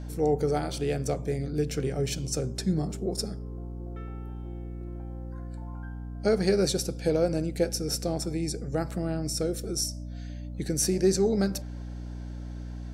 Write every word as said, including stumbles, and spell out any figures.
floor because it actually ends up being literally ocean, so too much water. Over here there's just a pillow, and then you get to the start of these wraparound sofas. You can see these are all meant to